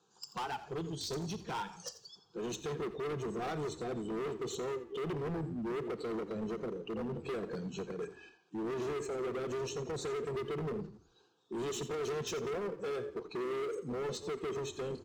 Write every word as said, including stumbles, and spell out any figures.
para a produção de carne. A gente tem procura de vários estados hoje, pessoal, todo mundo louco atrás da carne de jacaré, todo mundo quer a carne de jacaré. E hoje, na verdade, a gente não consegue atender todo mundo. E isso para a gente é bom, é, porque mostra que a gente tem